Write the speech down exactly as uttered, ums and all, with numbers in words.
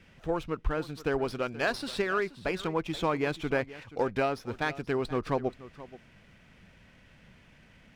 enforcement presence there, was it unnecessary based on what you saw yesterday, or does the fact that there was no trouble